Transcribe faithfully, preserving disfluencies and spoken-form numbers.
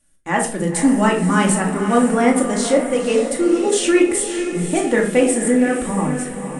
As for the two white mice, after one glance at the ship, they gave two little shrieks and hid their faces in their paws.